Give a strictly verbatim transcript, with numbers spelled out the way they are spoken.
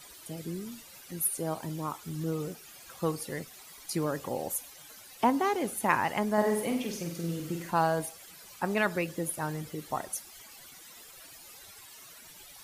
steady and still and not move closer to our goals. And that is sad. And that is interesting to me because I'm going to break this down into parts.